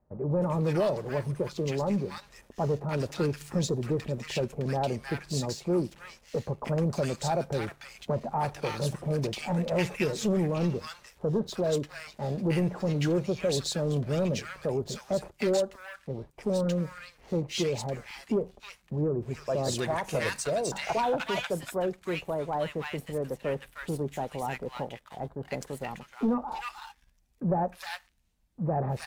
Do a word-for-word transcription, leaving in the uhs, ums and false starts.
And it went on the road. It wasn't just in London. By the time the first printed edition of the play came out in sixteen oh three, it proclaimed from the title page, went to Oxford, went to Cambridge, and elsewhere in London. So this play, and within twenty years or so, it was playing in Germany. So it was an export, it was touring. Shakespeare had it, really, his style with his play. Why is this the breakthrough play? Why is this considered the first truly psychological existential drama? You know, that, that has